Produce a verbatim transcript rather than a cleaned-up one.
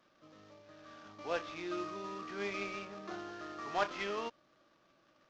What you dream, what you